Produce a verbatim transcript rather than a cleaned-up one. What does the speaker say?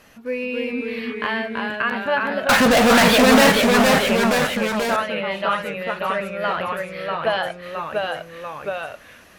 room, um, and I feel like a little bit of a mess, starting and starting and starting light, but, but, but,